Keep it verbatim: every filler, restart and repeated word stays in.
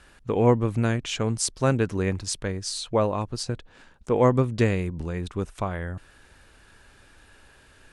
The orb of night shone splendidly into space, while opposite, the orb of day blazed with fire.